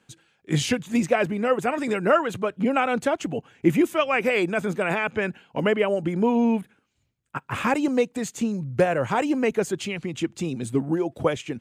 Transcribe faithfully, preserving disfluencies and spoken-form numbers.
Should these guys be nervous? I don't think they're nervous, but you're not untouchable. If you felt like, hey, nothing's going to happen, or maybe I won't be moved, how do you make this team better? How do you make us a championship team is the real question